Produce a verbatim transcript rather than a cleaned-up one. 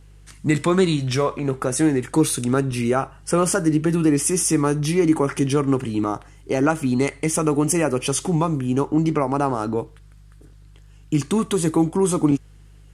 Nel pomeriggio, in occasione del corso di magia, sono state ripetute le stesse magie di qualche giorno prima e alla fine è stato consegnato a ciascun bambino un diploma da mago. Il tutto si è concluso con il